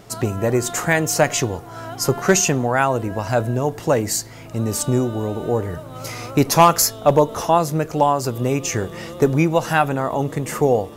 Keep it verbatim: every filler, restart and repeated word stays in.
being, that is transsexual. So Christian morality will have no place in this new world order. It talks about cosmic laws of nature that we will have in our own control.